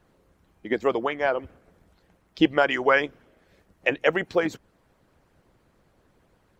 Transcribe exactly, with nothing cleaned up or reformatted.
You can throw the wing at them, keep them out of your way, and every place